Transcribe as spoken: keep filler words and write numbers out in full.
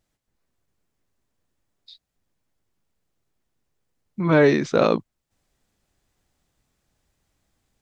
भाई साहब।